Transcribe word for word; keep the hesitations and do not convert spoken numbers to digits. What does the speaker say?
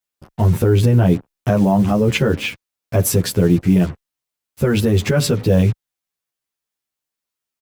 on Thursday night at Long Hollow Church at six thirty p.m. Thursday's dress-up day